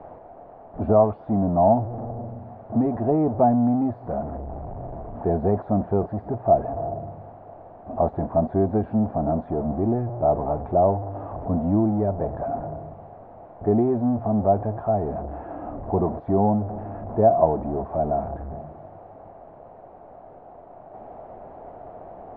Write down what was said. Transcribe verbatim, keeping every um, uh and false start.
Georges Simenon, Maigret beim Minister, der sechsundvierzigste Fall. Aus dem Französischen von Hans-Jürgen Wille, Barbara Klau und Julia Becker. Gelesen von Walter Kreie. Produktion der Audio Verlag.